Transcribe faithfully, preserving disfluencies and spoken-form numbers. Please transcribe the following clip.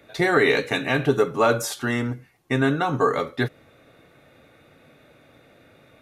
Bacteria can enter the bloodstream in a number of different